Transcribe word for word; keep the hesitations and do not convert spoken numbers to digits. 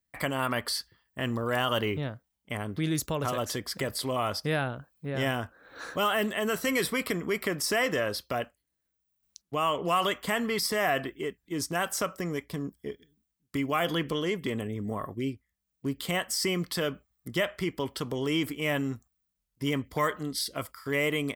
economics and morality. Yeah. And we lose politics. Politics gets lost. Yeah. Yeah. Yeah. Well, and, and the thing is, we can we could say this, but while while it can be said, it is not something that can be widely believed in anymore. We we can't seem to get people to believe in the importance of creating